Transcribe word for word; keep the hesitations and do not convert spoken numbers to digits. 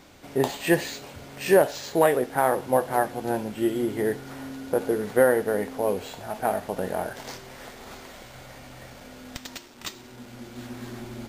is just just slightly power, more powerful than the G E here, but they're very, very close in how powerful they are.